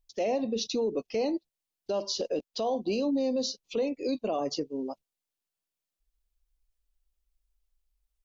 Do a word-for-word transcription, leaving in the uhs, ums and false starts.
stedebestjoer bekend dat se it tal dielnimmers flink útwreidzje wolle.